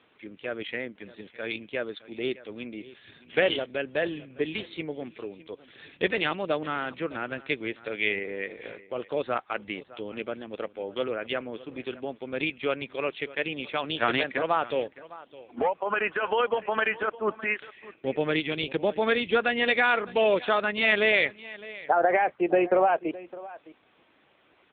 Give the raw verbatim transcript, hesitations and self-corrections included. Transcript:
più in chiave Champions, in chiave scudetto, quindi bella, bel, bel, bellissimo confronto. E veniamo da una giornata anche questa che qualcosa ha detto, ne parliamo tra poco. Allora diamo subito il buon pomeriggio a Niccolò Ceccarini. Ciao Nick, Ciao, ben Nick. trovato. Buon pomeriggio a voi, buon pomeriggio a tutti. Buon pomeriggio Nick, buon pomeriggio a Daniele Garbo. Ciao Daniele. Ciao ragazzi, ben ritrovati.